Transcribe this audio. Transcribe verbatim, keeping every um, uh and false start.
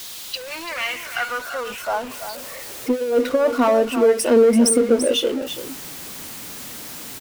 During the life of a Khalifa, the Electoral College works under his supervision.